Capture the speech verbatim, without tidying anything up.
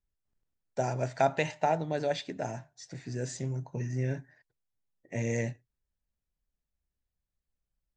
Tá, vai ficar apertado, mas eu acho que dá. Se tu fizer assim uma coisinha. É.